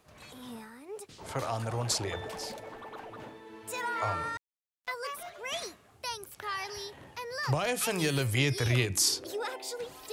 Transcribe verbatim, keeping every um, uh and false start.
And? Verander ons lewens. Amen. That looks great. Thanks, Carly. And look, baie van julle weet reeds